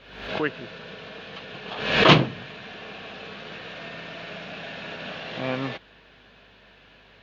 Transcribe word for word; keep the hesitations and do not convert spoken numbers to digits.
quickie. And